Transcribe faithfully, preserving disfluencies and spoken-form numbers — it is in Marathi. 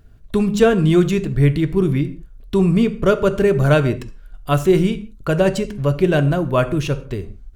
तुमच्या नियोजित भेटीपूर्वी तुम्ही प्रपत्रे भरावीत असेही कदाचित वकिलांना वाटू शकते.